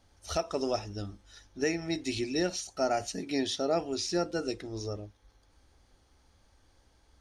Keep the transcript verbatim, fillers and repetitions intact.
Txaqeḍ weḥd-m, daymi mi d-gliɣ s tqerɛet-agi n ccrab usiɣ-d ad kem-ẓreɣ.